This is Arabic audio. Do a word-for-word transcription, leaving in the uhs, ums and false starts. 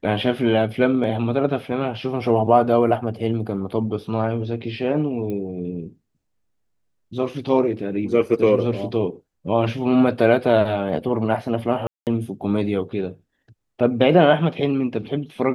انا شايف الافلام هما تلات افلام انا هشوفهم شبه بعض. اول احمد حلمي كان مطب صناعي، وزكي شان، وظرف طارق تقريبا، ظرف اسمه طارق، ظرف اه. طارق. اه اشوفهم هما التلاتة، يعتبر من احسن افلام احمد حلمي في الكوميديا وكده. طب بعيدا عن احمد حلمي، انت بتحب تتفرج